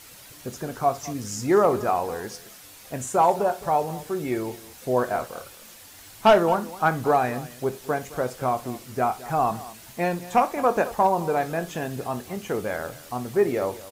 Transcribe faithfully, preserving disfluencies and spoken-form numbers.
that's going to cost you zero dollars and solve that problem for you forever. Hi everyone, I'm Brian with French Press Coffee dot com, and talking about that problem that I mentioned on the intro there, on the video,